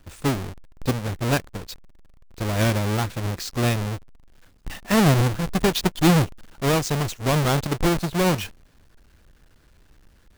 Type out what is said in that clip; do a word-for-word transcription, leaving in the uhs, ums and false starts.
The fool didn't recollect it, till I heard her laughing and exclaiming, "Ellen, you'll have to fetch the key, or else I must run round to the porter's lodge."